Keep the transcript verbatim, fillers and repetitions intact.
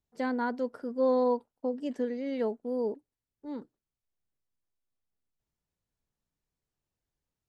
자, 나도 그거 거기 들리려고. 응.